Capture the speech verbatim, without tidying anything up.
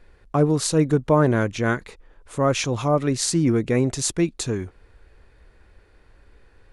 I will say goodbye now, Jack, for I shall hardly see you again to speak to.